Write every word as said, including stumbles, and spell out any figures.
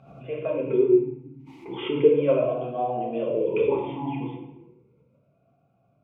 Très fameux peu pour soutenir l'amendement numéro trois cent soixante.